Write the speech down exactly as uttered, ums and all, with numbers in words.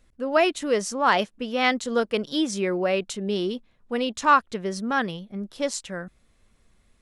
The way to his life began to look an easier way to me when he talked of his money and kissed her.